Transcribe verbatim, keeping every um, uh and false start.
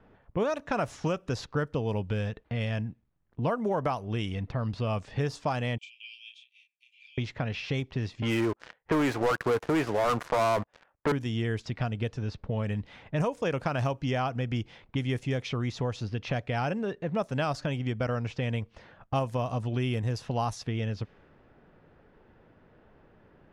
But we got to kind of flip the script a little bit and learn more about Lee in terms of his financial knowledge. He's kind of shaped his view, who he's worked with, who he's learned from through the years to kind of get to this point. And and hopefully it'll kind of help you out, maybe give you a few extra resources to check out. And if nothing else, kind of give you a better understanding of uh, of Lee and his philosophy and his